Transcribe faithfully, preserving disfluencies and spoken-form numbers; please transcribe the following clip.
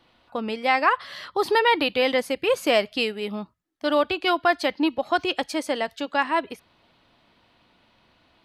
आपको मिल जाएगा, उसमें मैं डिटेल रेसिपी शेयर की हुई हूँ। तो रोटी के ऊपर चटनी बहुत ही अच्छे से लग चुका है। अब इस